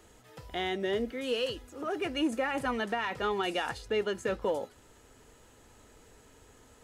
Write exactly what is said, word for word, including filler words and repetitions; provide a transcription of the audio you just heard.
And then create. Look at these guys on the back. Oh my gosh, they look so cool.